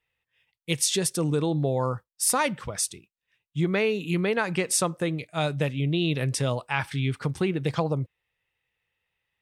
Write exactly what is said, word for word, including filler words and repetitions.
It's just a little more side questy. You may you may not get something uh, that you need until after you've completed. They call them